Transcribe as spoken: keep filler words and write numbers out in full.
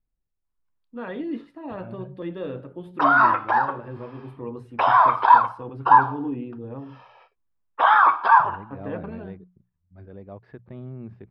Não, aí a gente tá, tô, tô ainda, tá construindo ainda, né? Ela resolve alguns problemas simples de classificação, mas eu quero evoluir, não é? É Até legal, é, mas, pra. le- mas é legal que você tem, você